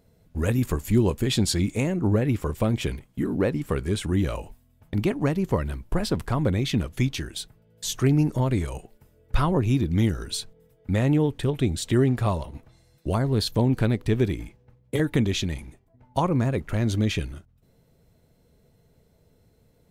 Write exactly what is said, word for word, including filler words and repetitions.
Ready for fuel efficiency and ready for function, you're ready for this Rio. And get ready for an impressive combination of features: streaming audio, power heated mirrors, manual tilting steering column, wireless phone connectivity, air conditioning, automatic transmission,